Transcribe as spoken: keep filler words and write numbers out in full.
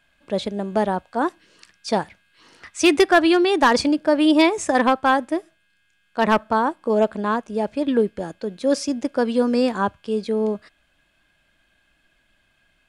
प्रश्न नंबर आपका चार। सिद्ध कवियों में दार्शनिक कवि हैं सरहपाद, कढ़प्पा, गोरखनाथ या फिर लुइपा। तो जो सिद्ध कवियों में आपके जो